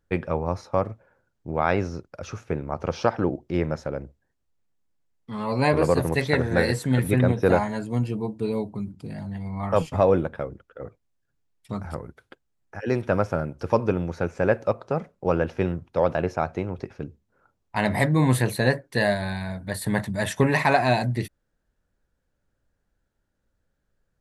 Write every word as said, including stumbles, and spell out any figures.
او هسهر وعايز اشوف فيلم، هترشح له ايه مثلا؟ أنا والله ولا بس برضه مفيش حاجه في افتكر دماغك؟ اسم اديك الفيلم امثله. بتاع سبونج بوب ده، وكنت يعني ما طب اعرفش. هقول لك هقول لك هقول لك اتفضل. هقول لك هل انت مثلا تفضل المسلسلات اكتر ولا الفيلم تقعد عليه ساعتين وتقفل؟ انا بحب المسلسلات آه، بس ما تبقاش كل حلقة قد